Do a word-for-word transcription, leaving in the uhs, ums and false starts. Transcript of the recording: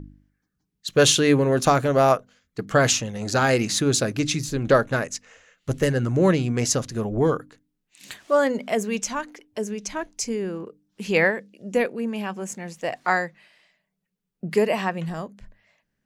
especially when we're talking about depression, anxiety, suicide, get you through some dark nights. But then in the morning, you may still have to go to work. Well, and as we talk, as we talk to here, there, we may have listeners that are good at having hope,